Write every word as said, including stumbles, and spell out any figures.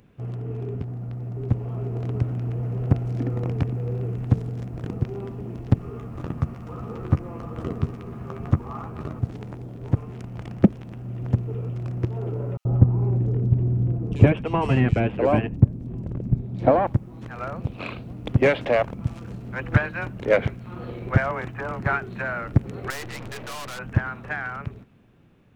Just a moment, Ambassador. Hello? Hello? Hello? Yes, Tap. Mister President? Yes. Well, we've still got uh, raging disorders downtown.